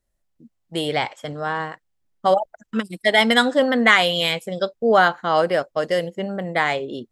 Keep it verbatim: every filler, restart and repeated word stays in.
ดีแหละฉันว่าเพราะว่ามันจะได้ไม่ต้องขึ้นบันไดไงฉันก็กลัวเขาเดี๋ยวเขาเดินขึ้นบันไดอีก